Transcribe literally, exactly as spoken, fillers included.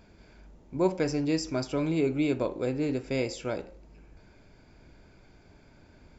both passengers must strongly agree about whether the fare is right